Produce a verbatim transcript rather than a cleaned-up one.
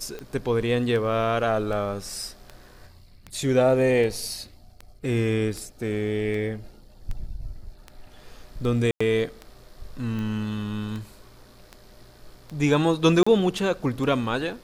te podrían llevar a las ciudades este donde mmm, digamos donde hubo mucha cultura maya,